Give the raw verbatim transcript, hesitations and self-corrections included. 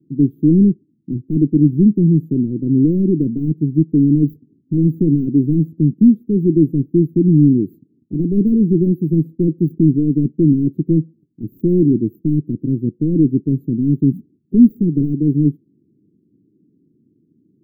deste ano, marcado pelo Dia Internacional da Mulher e debates de temas relacionados às conquistas e desafios femininos. Para abordar os diversos aspectos que envolvem a temática, a série destaca a trajetória de personagens consagradas na